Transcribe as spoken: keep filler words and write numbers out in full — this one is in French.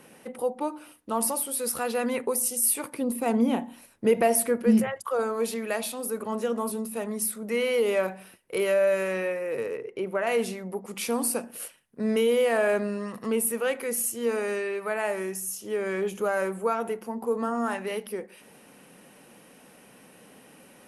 les propos, dans le sens où ce sera jamais aussi sûr qu'une famille, mais parce que Mm. peut-être euh, moi, j'ai eu la chance de grandir dans une famille soudée et, euh, et, euh, et voilà, et j'ai eu beaucoup de chance. Mais, euh, mais c'est vrai que si, euh, voilà, euh, si euh, je dois voir des points communs avec